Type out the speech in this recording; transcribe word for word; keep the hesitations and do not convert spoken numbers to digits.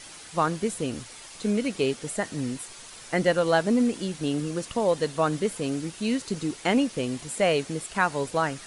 von Bissing to mitigate the sentence, and at eleven in the evening he was told that von Bissing refused to do anything to save Miss Cavell's life.